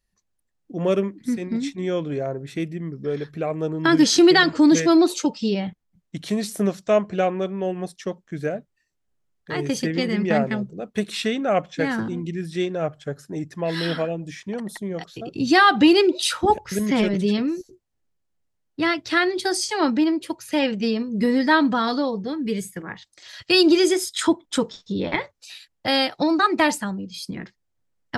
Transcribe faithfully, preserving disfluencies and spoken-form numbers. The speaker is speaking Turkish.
Umarım Hı senin hı. için iyi olur yani. Bir şey diyeyim mi? Böyle planların Kanka duymak şimdiden benim için de konuşmamız çok iyi. ikinci sınıftan planların olması çok güzel. Ay Ee, teşekkür sevindim ederim yani kankam. adına. Peki şeyi ne yapacaksın? Ya İngilizceyi ne yapacaksın? Eğitim almayı falan düşünüyor musun yoksa? ya benim çok Kendin mi sevdiğim çalışacaksın? ya kendim çalışacağım ama benim çok sevdiğim, gönülden bağlı olduğum birisi var. Ve İngilizcesi çok çok iyi. Ee, ondan ders almayı düşünüyorum.